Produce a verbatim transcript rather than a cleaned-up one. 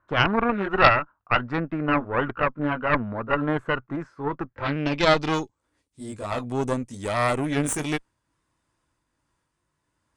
Cameron ಎದುರ Argentina world ಕಪ್ನ್ಯಾಗ ಮೊದಲನೇ ಸರ್ತಿ ಸೋತು ತಣ್ಣಗೆ ಆದ್ರು. ಈಗ ಆಗ್ಬೋದಂತ ಯಾರೂ ಎಣಿಸಿರ್ಲಿ.